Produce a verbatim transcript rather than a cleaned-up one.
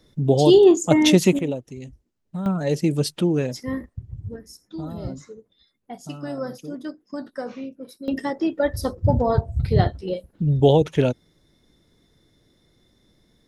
बहुत चीज है अच्छे से ऐसी? खिलाती है। हाँ, ऐसी वस्तु है। अच्छा, वस्तु है हाँ। ऐसी? ऐसी कोई हाँ वस्तु जो जो खुद कभी कुछ नहीं खाती बट सबको बहुत खिलाती है? बहुत खिलाती।